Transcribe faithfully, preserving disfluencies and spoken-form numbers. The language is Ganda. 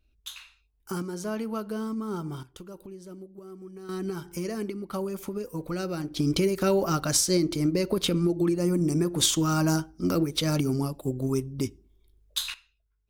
Amazaalibwa ga maama tugakuliza mu gwa munaana era ndi mu kaweefube okulaba nti nterekawo akasente mbeeko kye mmugulirayo nneme kuswala nga bwe kyali omwaka oguwedde.